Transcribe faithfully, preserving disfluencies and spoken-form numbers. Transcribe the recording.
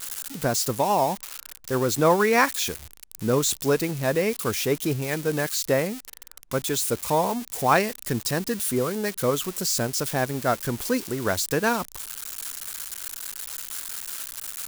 Best of all, there was no reaction, no splitting headache or shaky hand the next day, but just the calm, quiet, contented feeling that goes with the sense of having got completely rested up.